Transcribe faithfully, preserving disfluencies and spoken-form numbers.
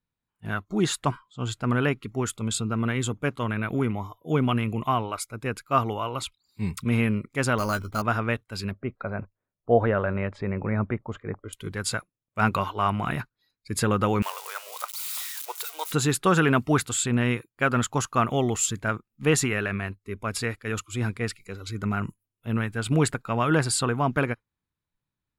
ja puisto. Se on siis tämmöinen leikkipuisto, missä on tämmöinen iso betoninen uima, uima niin kuin allas, tai tiedätkö, kahluallas, hmm. mihin kesällä laitetaan vähän vettä sinne pikkasen pohjalle, niin että siinä niin kuin ihan pikkuskelit pystyy tiedätkö, vähän kahlaamaan ja sitten siellä on uimaleluja ja muuta. Mut, mutta siis toisen linjan puistossa siinä ei käytännössä koskaan ollut sitä vesielementtiä, paitsi ehkä joskus ihan keskikesällä. Siitä mä en, en itse asiassa muistakaan, vaan yleensä se oli vaan pelkä